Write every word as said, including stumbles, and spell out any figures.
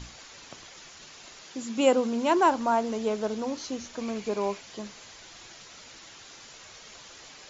Сбер, у меня нормально, я вернулся из командировки.